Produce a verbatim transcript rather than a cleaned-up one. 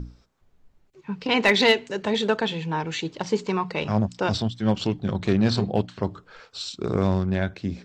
OK, takže, takže dokážeš narušiť. Asi s tým OK. Áno, to... ja som s tým absolútne OK. Nie som otrok z uh, nejakých